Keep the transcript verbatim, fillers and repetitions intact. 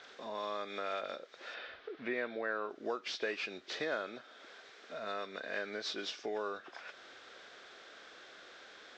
on uh, VMware Workstation ten, um, and this is for